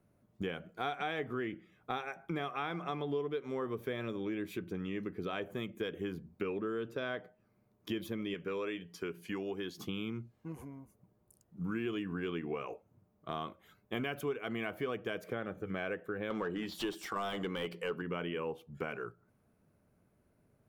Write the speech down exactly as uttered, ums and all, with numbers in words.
Yeah, I, I agree. Uh, now, I'm I'm a little bit more of a fan of the leadership than you because I think that his builder attack gives him the ability to fuel his team mm-hmm. really, really well. Um, and that's what, I mean, I feel like that's kind of thematic for him where he's just trying to make everybody else better.